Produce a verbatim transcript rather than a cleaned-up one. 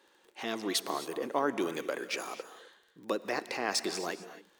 have responded and are doing a better job. But that task is like